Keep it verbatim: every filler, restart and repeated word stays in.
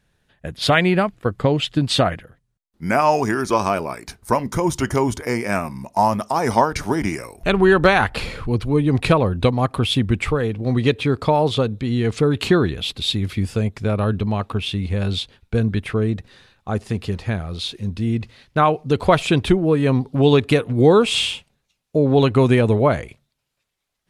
and signing up for Coast Insider. Now here's a highlight from Coast to Coast A M on iHeartRadio. And we are back with William Keller, Democracy Betrayed. When we get to your calls, I'd be very curious to see if you think that our democracy has been betrayed. I think it has, indeed. Now, the question too, William, will it get worse or will it go the other way?